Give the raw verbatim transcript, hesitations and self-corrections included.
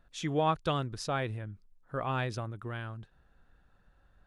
She walked on beside him, her eyes on the ground.